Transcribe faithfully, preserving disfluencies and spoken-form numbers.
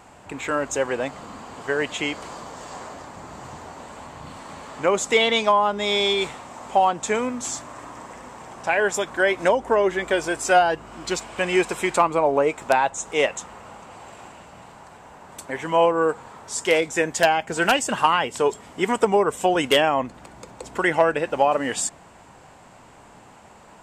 Insurance, everything. Very cheap. No staining on the pontoons. Tires look great. No corrosion because it's uh, just been used a few times on a lake. That's it. There's your motor. Skegs intact because they're nice and high. So even with the motor fully down, it's pretty hard to hit the bottom of your